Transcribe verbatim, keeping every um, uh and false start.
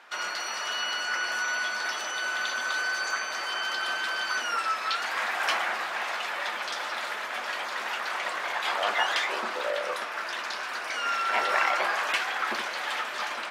Pink, blue, and red.